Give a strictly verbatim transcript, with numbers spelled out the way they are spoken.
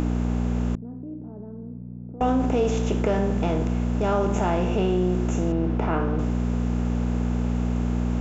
Nasi Padang, prawn paste chicken, and Yao Cai Hei Ji Tang.